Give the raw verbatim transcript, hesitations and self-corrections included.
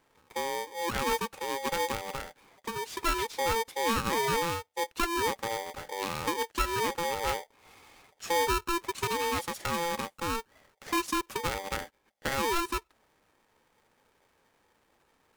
시간이 지난 뒤에 중국어 기준에서 사용하고 글씨